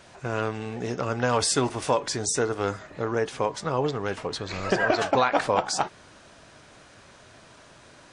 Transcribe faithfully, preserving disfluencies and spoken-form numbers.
Um, it, I'm now a silver fox instead of a, a red fox. No, I wasn't a red fox, was I? I was, I was a black fox.